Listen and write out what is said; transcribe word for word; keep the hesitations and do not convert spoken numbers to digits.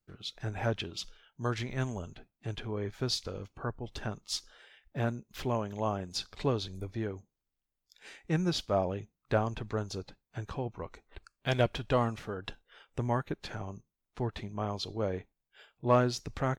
and hedges merging inland into a vista of purple tints and flowing lines closing the view. In this valley, down to Brenzett and Colebrook, and up to Darnford, the market town fourteen miles away, lies the practical